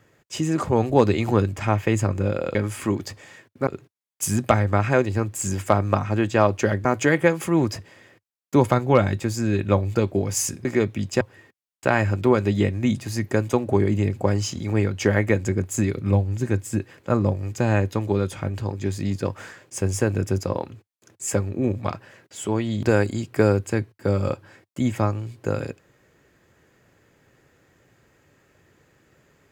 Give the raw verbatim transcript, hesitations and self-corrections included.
其实火龙果的英文它非常的跟 fruit 那直白嘛，它有点像直翻嘛，它就叫 dragon。那 dragon fruit 如果翻过来就是龙的果实，这个比较在很多人的眼里就是跟中国有一点关系，因为有 dragon 这个字，有龙这个字。那龙在中国的传统就是一种神圣的这种神物嘛，所以的一个这个地方的